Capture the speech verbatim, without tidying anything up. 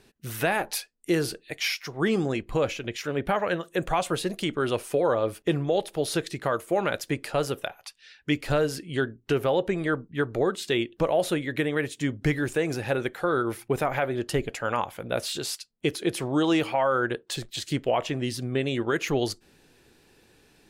That is extremely pushed and extremely powerful. And, and Prosperous Innkeeper is a four of in multiple sixty card formats because of that. Because you're developing your, your board state, but also you're getting ready to do bigger things ahead of the curve without having to take a turn off. And that's just, it's it's really hard to just keep watching these mini rituals.